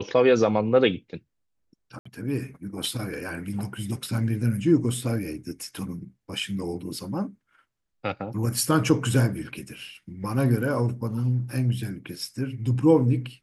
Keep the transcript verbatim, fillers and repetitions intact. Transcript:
Yugoslavya zamanında da gittin. Tabii tabii Yugoslavya yani bin dokuz yüz doksan birden önce Yugoslavya'ydı Tito'nun başında olduğu zaman. Aha. Hırvatistan çok güzel bir ülkedir. Bana göre Avrupa'nın en güzel ülkesidir. Dubrovnik